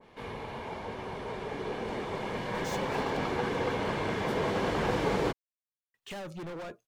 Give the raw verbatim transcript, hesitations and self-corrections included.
Kev, you know what?